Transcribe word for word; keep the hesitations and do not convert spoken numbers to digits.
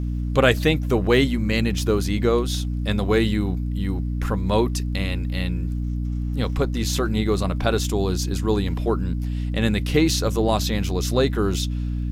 But I think the way you manage those egos and the way you you promote and and you know put these certain egos on a pedestal is is really important. And in the case of the Los Angeles Lakers,